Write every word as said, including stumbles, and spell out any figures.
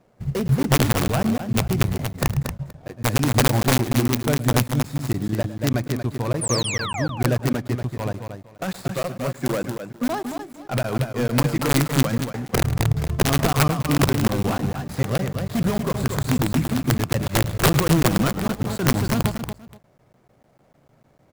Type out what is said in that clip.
Êtes-vous de Taïwan ou Québec? Désolé, je vais rentrer le mot de passe du récit ici, c'est la maquette au for life, alors double la maquette au for life. Ah, je sais pas, moi c'est One. Ah bah oui, euh, moi c'est quand même One. Un par un, nous devenons One. C'est vrai, qui veut encore se soucier de Wi-Fi et de quatre G? Rejoignez-le maintenant pour seulement cinquante.